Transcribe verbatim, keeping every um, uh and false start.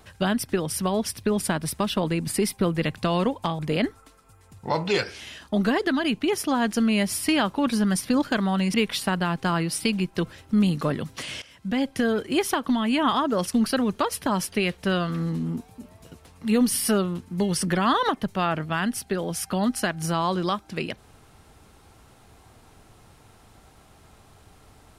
Ventspils valsts pilsētas pašvaldības izpildirektoru. Labdien! Labdien! Un gaidam arī pieslēdzamies Sijā Kurzemes filharmonijas priekšsādātāju Sigitu Mīgoļu. Bet uh, iesākumā, jā, Ābels kungs, varbūt pastāstiet, um, jums uh, būs grāmata par Ventspils koncertu zāli Latvija.